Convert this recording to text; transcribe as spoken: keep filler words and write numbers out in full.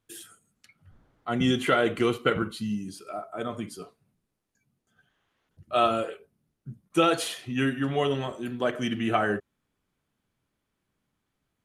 I need to try ghost pepper cheese. I, I don't think so. Uh, Dutch, you're you're more than likely to be hired.